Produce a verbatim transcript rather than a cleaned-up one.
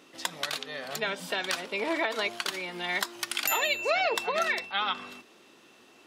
Ten more, yeah. No, seven. I think I've gotten like three in there. Oh wait, woo, four! Ah.